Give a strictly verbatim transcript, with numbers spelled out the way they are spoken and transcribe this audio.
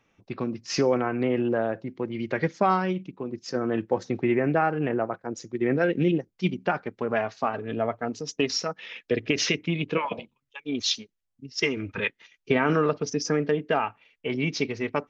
ti condiziona nel tipo di vita che fai, ti condiziona nel posto in cui devi andare, nella vacanza in cui devi andare, nelle attività che poi vai a fare nella vacanza stessa, perché se ti ritrovi con gli amici di sempre che hanno la tua stessa mentalità e gli dici che sei fatto